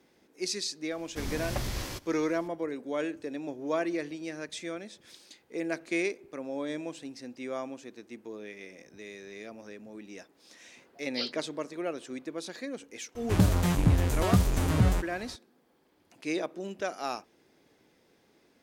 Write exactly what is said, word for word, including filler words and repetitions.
Ese es, digamos, el gran programa por el cual tenemos varias líneas de acciones en las que promovemos e incentivamos este tipo de, de, de, digamos, de movilidad. En el caso particular de Subite Pasajeros, es una de las líneas de trabajo, es uno de los planes que apunta a